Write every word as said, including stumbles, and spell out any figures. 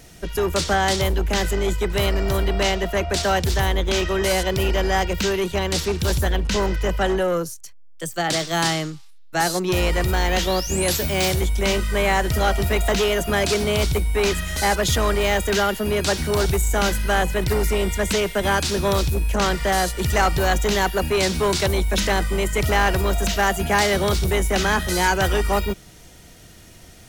zu verpeilen, denn du kannst sie nicht gewinnen und im Endeffekt bedeutet eine reguläre Niederlage für dich einen viel größeren Punkteverlust. Das war der Reim. Warum jede meiner Runden hier so ähnlich klingt? Naja, du Trottel fickst halt jedes Mal Genetik-Beats. Aber schon die erste Round von mir war cool wie sonst was, wenn du sie in zwei separaten Runden konterst. Ich glaub, du hast den Ablauf hier im Bunker nicht verstanden. Ist ja klar, du musstest quasi keine Runden bisher machen, aber Rückrunden